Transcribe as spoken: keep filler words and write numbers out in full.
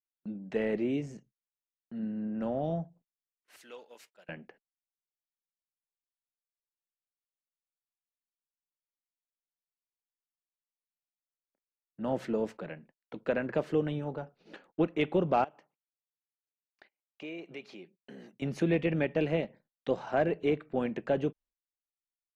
there is no flow of current. No flow of current, तो current का flow नहीं होगा। और एक और बात कि देखिए इंसुलेटेड मेटल है तो हर एक पॉइंट का जो